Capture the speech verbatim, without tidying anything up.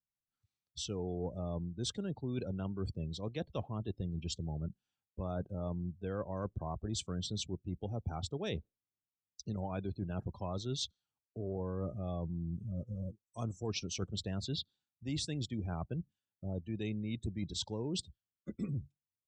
So um, this can include a number of things. I'll get to the haunted thing in just a moment, but um, there are properties, for instance, where people have passed away, you know, either through natural causes or um, uh, unfortunate circumstances. These things do happen. Uh, do they need to be disclosed?